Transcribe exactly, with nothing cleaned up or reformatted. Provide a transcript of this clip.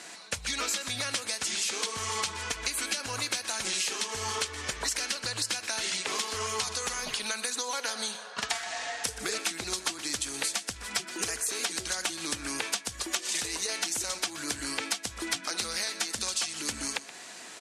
You know, say me, I no get it, show. If you get money, better me, show. This cannot be this scatter, ego. Out the ranking, and there's no other me. Make you know go the Jones. Like say you drag it, lolo. You dey hear the sample, lolo. And your head, they touch it, lolo.